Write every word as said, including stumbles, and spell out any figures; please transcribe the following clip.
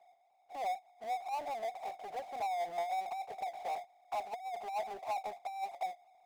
Here, you'll find a mix of traditional and modern architecture, as well as lively tapas bars and